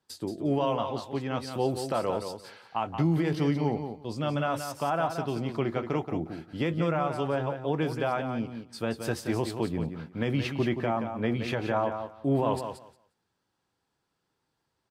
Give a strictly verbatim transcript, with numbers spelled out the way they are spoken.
Úval na Hospodina svou starost a důvěřuj mu. To znamená, skládá se to z několika kroků. Jednorázového odevzdání své cesty Hospodinu. Nevíš kudy kam, nevíš jak dál, úval.